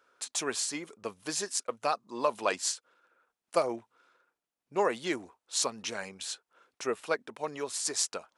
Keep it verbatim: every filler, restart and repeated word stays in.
to receive the visits of that Lovelace, though, nor are you, son James, to reflect upon your sister,